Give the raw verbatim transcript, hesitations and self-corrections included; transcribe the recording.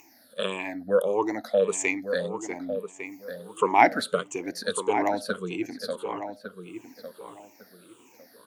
and we're all going to call the same we're things. And call the same things. From my perspective, it's it's been relatively even so far. Relatively even so far.